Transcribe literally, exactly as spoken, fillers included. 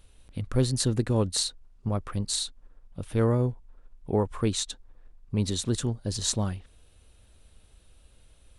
In presence of the gods, my prince, a pharaoh or a priest means as little as a slave.